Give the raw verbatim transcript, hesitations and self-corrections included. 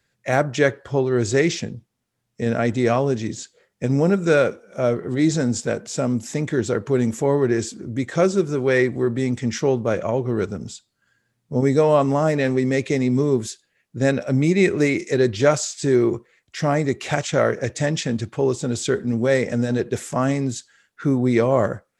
abject polarization in ideologies. And one of the uh, reasons that some thinkers are putting forward is because of the way we're being controlled by algorithms. When we go online and we make any moves, then immediately it adjusts to trying to catch our attention to pull us in a certain way, and then it defines who we are.